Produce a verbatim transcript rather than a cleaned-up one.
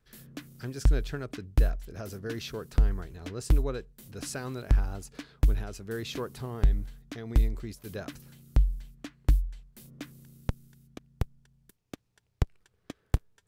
I'm just going to turn up the depth. It has a very short time right now. Listen to what it, the sound that it has when it has a very short time and we increase the depth.